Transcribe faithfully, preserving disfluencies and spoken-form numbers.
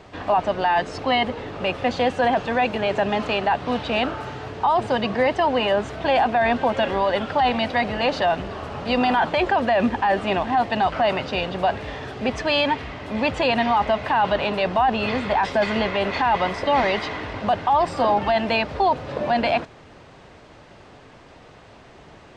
a lot of large squid, big fishes, so they help to regulate and maintain that food chain. Also, the greater whales play a very important role in climate regulation. You may not think of them as, you know, helping out climate change, but between retaining a lot of carbon in their bodies, they act as living carbon storage, but also when they poop, when they